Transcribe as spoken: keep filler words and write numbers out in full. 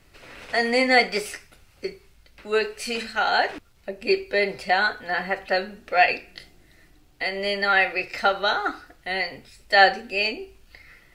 And then I just work too hard. I get burnt out and I have to have a break. And then I recover and start again.